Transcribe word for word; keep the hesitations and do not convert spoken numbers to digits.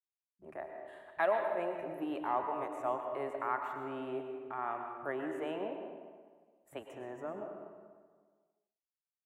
Okay. I don't think the album itself is actually um, praising Satanism.